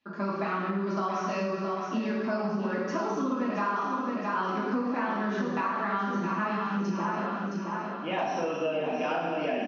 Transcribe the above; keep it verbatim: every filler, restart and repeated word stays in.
your co-founder, who was also in your cohort. Tell us a little bit about, a little bit about your co-founders, your backgrounds, and how you came together. Yeah, so the, the guy with the idea